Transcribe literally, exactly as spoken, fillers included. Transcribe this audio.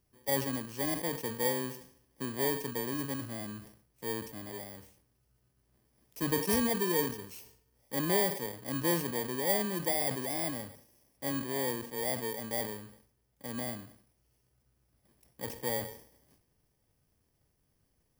as an example to those who were to believe in him for eternal life. To the King of the ages, immortal, invisible, the only God, be honor and glory forever and ever. Amen. Let's pray.